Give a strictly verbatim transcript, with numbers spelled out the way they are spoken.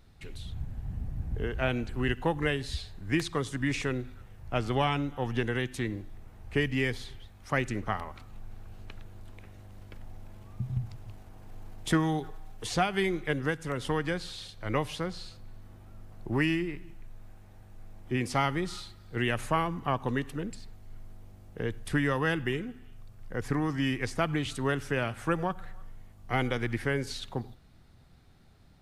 Uh, and we recognize this contribution as one of generating K D F's fighting power. To serving and veteran soldiers and officers, we in service reaffirm our commitment uh, to your well-being uh, through the established welfare framework under the Defense Comp